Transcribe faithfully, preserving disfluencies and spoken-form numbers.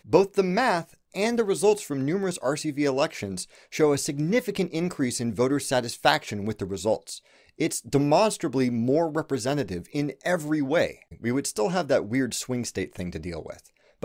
Both the math and the results from numerous R C V elections show a significant increase in voter satisfaction with the results. It's demonstrably more representative in every way. We would still have that weird swing state thing to deal with.